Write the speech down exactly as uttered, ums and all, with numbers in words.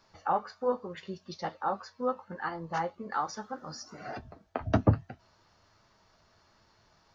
Augsburg umschließt die Stadt Augsburg von allen Seiten außer von Osten.